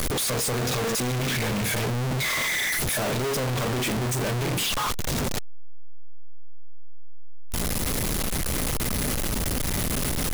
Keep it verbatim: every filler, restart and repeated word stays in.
مسلسلاتها كتير يعني فاهمين، فعائلتها مقابلتش البيت الأمريكي.